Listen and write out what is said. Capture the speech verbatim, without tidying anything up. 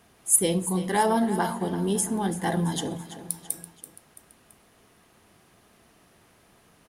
Se encontraban bajo el mismo altar mayor.